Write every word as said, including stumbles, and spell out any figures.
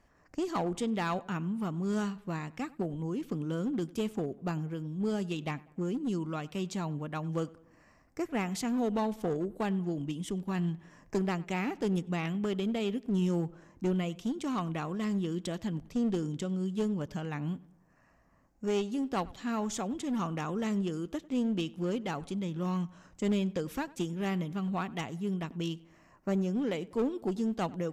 Khí hậu trên đảo ẩm và mưa, và các vùng núi phần lớn được che phủ bằng rừng mưa dày đặc với nhiều loại cây trồng và động vật. Các rạn san hô bao phủ quanh vùng biển xung quanh. Từng đàn cá từ Nhật Bản bơi đến đây rất nhiều. Điều này khiến cho hòn đảo Lan Dữ trở thành một thiên đường cho ngư dân và thợ lặn. Vì dân tộc Thao sống trên hòn đảo Lan Dữ tách riêng biệt với đảo chính Đài Loan, cho nên tự phát triển ra nền văn hóa đại dương đặc biệt, và những lễ cúng của dân tộc đều